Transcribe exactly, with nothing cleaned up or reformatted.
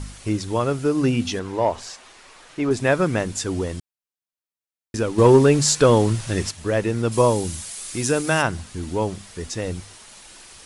He's one of the Legion lost. He was never meant to win. He's a rolling stone and it's bred in the bone. He's a man who won't fit in.